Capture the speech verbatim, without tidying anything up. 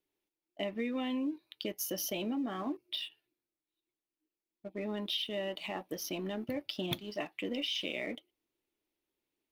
everyone gets the same amount. Everyone should have the same number of candies after they're shared.